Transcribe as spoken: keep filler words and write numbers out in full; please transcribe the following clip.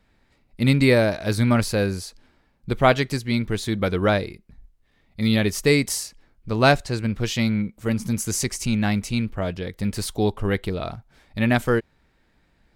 In India, as Umar says, the project is being pursued by the right. In the United States, the left has been pushing, for instance, the sixteen nineteen Project into school curricula in an effort